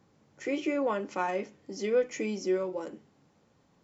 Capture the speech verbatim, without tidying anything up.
three three one five zero three zero one